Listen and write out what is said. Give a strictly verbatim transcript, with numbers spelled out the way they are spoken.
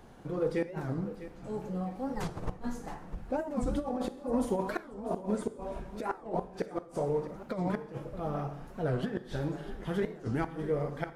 很多的艰难。多くの困難を経ました。但是之后我们我们所看我们所讲讲走更呃来认神，它是怎么样一个看